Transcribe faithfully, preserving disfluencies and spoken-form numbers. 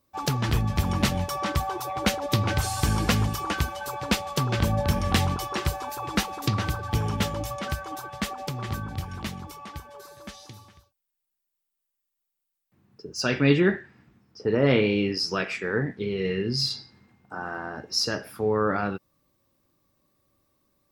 To the Psych Major. Today's lecture is uh, set for uh,